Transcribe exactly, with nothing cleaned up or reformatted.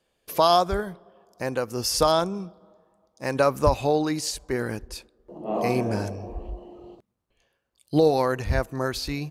Father, and of the Son, and of the Holy Spirit. Amen. Lord, have mercy.